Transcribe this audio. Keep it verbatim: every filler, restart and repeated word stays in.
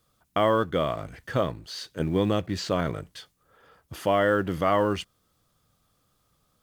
Our God comes and will not be silent. A fire devours